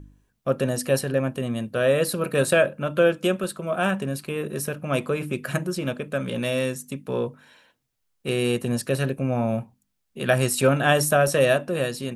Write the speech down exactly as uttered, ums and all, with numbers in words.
O tenés que hacerle mantenimiento a eso, porque, o sea, no todo el tiempo es como, ah, tienes que estar como ahí codificando, sino que también es tipo, eh, tienes que hacerle como eh, la gestión a esta base de datos y así.